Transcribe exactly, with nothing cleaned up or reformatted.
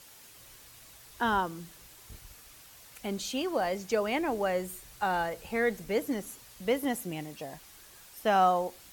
Um, and she was, Joanna was uh, Herod's business business manager. So